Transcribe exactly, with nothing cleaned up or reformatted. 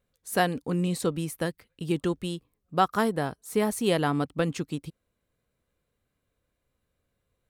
سنہ انیس سو بیس تک یہ ٹوپی باقاعدہ سیاسی علامت بن چکی تھی ۔